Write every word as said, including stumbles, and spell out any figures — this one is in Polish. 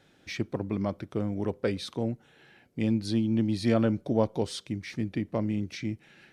się problematyką europejską, między innymi z Janem Kułakowskim, świętej pamięci,